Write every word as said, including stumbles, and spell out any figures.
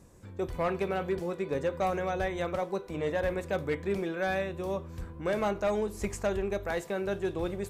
जो front camera भी बहुत ही गजब का होने वाला है। यहाँ पर आपको तीन हज़ार एम एच का बैटरी मिल रहा है, जो मैं मानता हूँ सिक्स थाउजेंड के प्राइस के अंदर जो दो जी बी